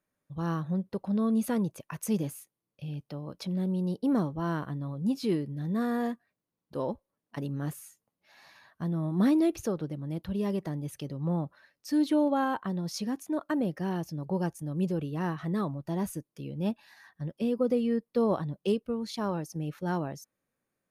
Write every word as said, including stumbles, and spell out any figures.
は、ほんとこのにさんにち暑いです。ええと、ちなみに今は、あの、にじゅうななどあります。あの、前のエピソードでもね、取り上げたんですけども、通常は、あの、しがつの雨が、その、ごがつの緑や花をもたらすっていうね、あの、英語で言うと、あの、April showers May flowers